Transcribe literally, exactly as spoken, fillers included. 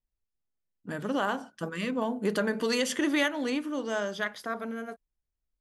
É verdade, também é bom. Eu também podia escrever um livro, da- já que estava na